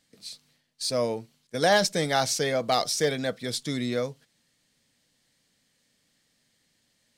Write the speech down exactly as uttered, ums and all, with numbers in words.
So the last thing I say about setting up your studio,